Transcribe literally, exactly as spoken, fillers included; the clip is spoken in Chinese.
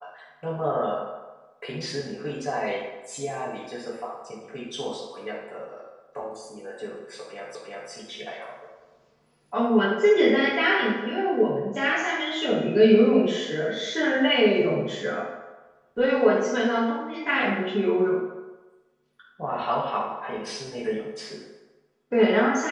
那么平时你会在家里就是房间，你会做什么样的东西呢？就什么样怎么样兴趣爱好？哦，我自己在家里，因为我们家下面是有一个游泳池，室内泳池，所以我基本上冬天夏天都去游泳。哇，好好，还有室内的泳池。对，然后夏